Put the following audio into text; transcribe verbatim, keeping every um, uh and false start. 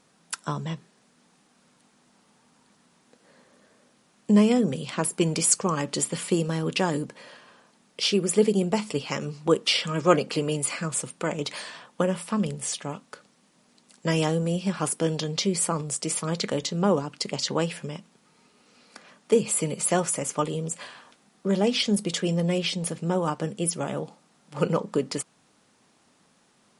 Amen. Naomi has been described as the female Job. She was living in Bethlehem, which ironically means house of bread, when a famine struck. Naomi, her husband and two sons decide to go to Moab to get away from it. This in itself says volumes. Relations between the nations of Moab and Israel were not good to see.